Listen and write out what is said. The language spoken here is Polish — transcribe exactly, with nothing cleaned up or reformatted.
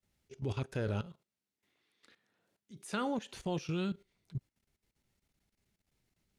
bohatera. I całość tworzy